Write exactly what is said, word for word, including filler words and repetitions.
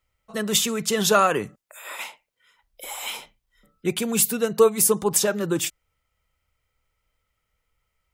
dusiły ciężary. Jakiemuś studentowi są potrzebne do ćwiczenia.